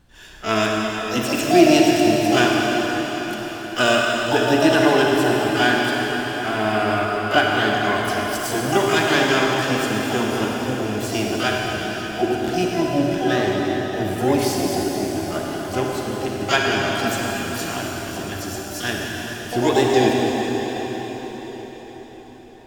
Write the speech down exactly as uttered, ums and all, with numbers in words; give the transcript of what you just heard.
Uh, it's, it's really interesting as well. Uh, they did a whole episode about uh, background artists. So not background artists in films like people you see in the background, but the people who play the voices of people. Right? Because obviously the background artists are inside, so that's the same. So what they do